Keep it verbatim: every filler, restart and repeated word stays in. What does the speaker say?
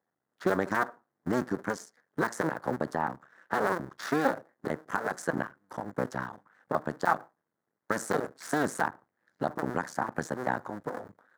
เชื่อไหมครับนี่คือลักษณะของพระเจ้าถ้าเราเชื่อในพระลักษณะของพระเจ้าว่าพระเจ้าประเสริฐซื่อสัตย์และพระองค์รักษาพระสัญญาของพระองค์